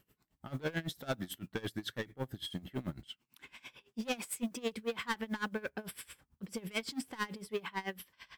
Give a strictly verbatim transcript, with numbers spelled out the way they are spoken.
Are there any studies to test this hypothesis in humans? Yes, indeed. We have a number of observation studies. We have